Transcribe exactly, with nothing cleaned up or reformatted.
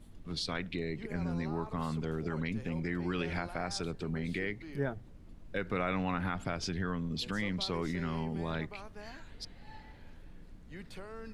a side gig and then they work on their their main thing. They really half-ass it at their main gig. Yeah. But I don't want to half-ass it here on the stream. So you know, like. You turn